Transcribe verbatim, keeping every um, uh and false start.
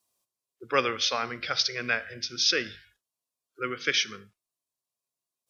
the brother of Simon, casting a net into the sea. They were fishermen.